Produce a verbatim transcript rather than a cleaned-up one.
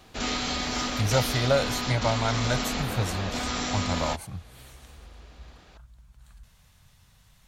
Dieser Fehler ist mir bei meinem letzten Versuch unterlaufen.